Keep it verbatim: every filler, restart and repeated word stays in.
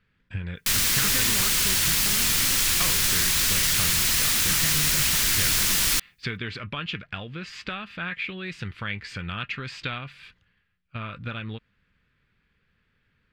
And it apparently... Oh, there's like tons of stuff. Yeah. Yeah. So there's a bunch of Elvis stuff, actually, some Frank Sinatra stuff uh, that I'm looking